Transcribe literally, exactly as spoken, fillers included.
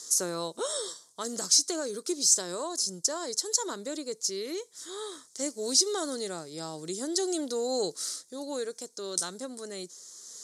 있어요. 아니 낚싯대가 이렇게 비싸요? 진짜? 천차만별이겠지? 백오십만 원이라. 야 우리 현정님도 요거 이렇게 또 남편분의